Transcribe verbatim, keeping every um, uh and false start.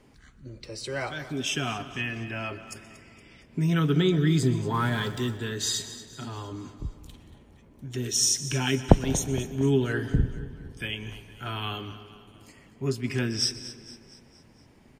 Test her out. Back in the shop, and uh, you know, the main reason why I did this, um, this guide placement ruler thing, um, was because